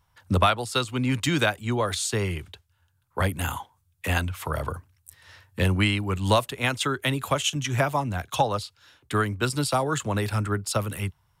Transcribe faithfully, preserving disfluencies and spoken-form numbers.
The Bible says when you do that, you are saved right now and forever. And we would love to answer any questions you have on that. Call us during business hours, one eight hundred seven eight